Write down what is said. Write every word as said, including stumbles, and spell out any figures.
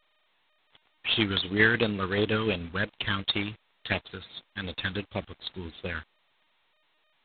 She was reared in Laredo in Webb County, Texas, and attended public schools there.